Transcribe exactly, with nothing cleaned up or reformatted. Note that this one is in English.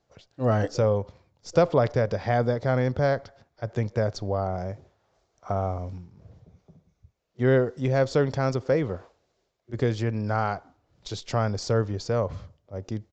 Right. So stuff like that, to have that kind of impact, I think that's why um, you're you have certain kinds of favor, because you're not just trying to serve yourself. Like you